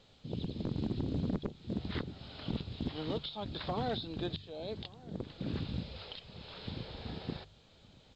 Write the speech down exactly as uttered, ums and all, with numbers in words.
It looks like the fire's in good shape.